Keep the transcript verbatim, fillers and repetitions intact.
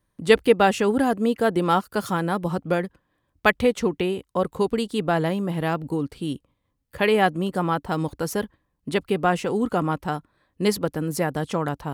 جبکہ باشعور آدمی کا دماغ کا خانہ بہت بڑ، پٹھے چھوٹے اور کھوپڑی کی بالائی محراب گول تھی کھڑے آدمی کا ماتھا مختصر جبکہ باشعور کا ماتھا نسبتاً زیادہ چوڑا تھا ۔